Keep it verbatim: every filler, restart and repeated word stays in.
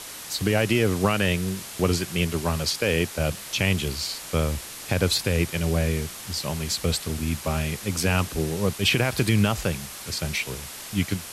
So the idea of running, what does it mean to run a state? That changes. The head of state, in a way, is only supposed to lead by example, or they should have to do nothing, essentially. You could